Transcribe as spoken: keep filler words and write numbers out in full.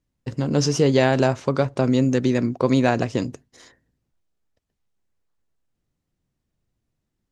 No, no sé si allá las focas también le piden comida a la gente.